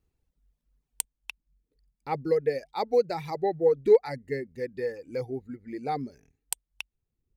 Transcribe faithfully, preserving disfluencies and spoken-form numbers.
Ablɔɖe aboda habɔbɔ do age geɖe le hoʋiʋli la me.